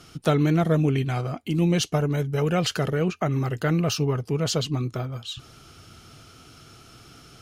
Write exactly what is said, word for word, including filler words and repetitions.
totalment arremolinada i només permet veure els carreus emmarcant les obertures esmentades.